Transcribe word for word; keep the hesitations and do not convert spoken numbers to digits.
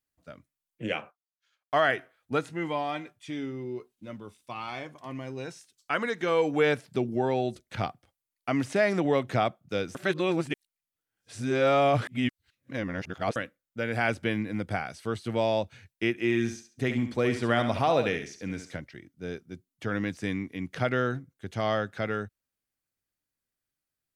them. Yeah. All right. Let's move on to number five on my list. I'm going to go with the World Cup. I'm saying the World Cup, the so different than it has been in the past. First of all, it is taking place around the holidays in this country. The the tournament's in in Qatar, Qatar, Qatar.